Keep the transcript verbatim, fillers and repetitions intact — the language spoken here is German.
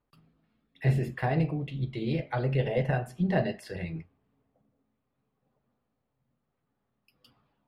Es ist keine gute Idee, alle Geräte ans Internet zu hängen.